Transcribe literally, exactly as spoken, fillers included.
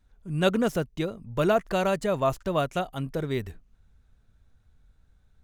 नग्न सत्य बलात्काराच्या वास्तवाचा अंतर्वेध